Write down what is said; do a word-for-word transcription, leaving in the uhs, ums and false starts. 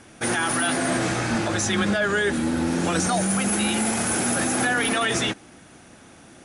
The camera, obviously with no roof, well, it's not windy, but it's very noisy.